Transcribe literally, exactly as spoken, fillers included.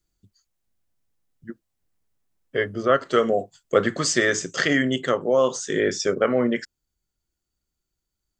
Du- Exactement. Bah, du coup, c'est c'est très unique à voir. C'est c'est vraiment une